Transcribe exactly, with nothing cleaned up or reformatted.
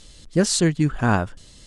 Yes sir, you have.